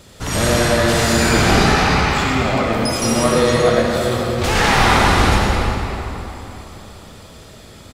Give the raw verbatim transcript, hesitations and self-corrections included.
ci muore, ci muore adesso.